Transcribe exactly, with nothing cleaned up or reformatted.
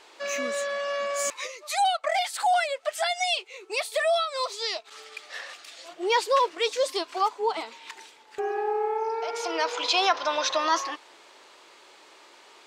Чё? Чё происходит, пацаны? Мне стрёмно уже. У меня снова предчувствие плохое. Экстренное включение, потому что у нас...